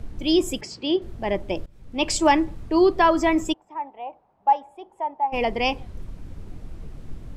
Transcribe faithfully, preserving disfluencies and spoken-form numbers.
Three sixty ಬರುತ್ತೆ. Next one two thousand six hundred by six ಅಂತ ಹೇಳಿದ್ರೆ